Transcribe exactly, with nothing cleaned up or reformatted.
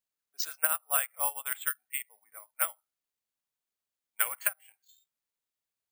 This is not like, oh, well, there's certain people we don't know. No exceptions.